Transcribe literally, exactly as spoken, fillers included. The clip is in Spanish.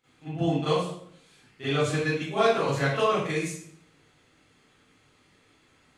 puntos. De los setenta y cuatro, o sea, todos los que dicen